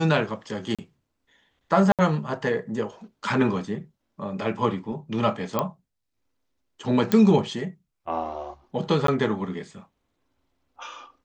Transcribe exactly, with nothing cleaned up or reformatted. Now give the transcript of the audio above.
날 갑자기 딴 사람한테 이제 가는 거지. 어, 날 버리고 눈앞에서 정말 뜬금없이 아, 어떤 상대로 모르겠어.